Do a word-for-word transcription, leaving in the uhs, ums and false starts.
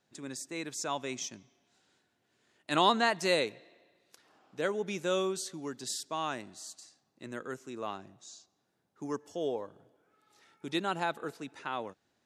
to an estate of salvation. And on that day, there will be those who were despised in their earthly lives, who were poor, who did not have earthly power,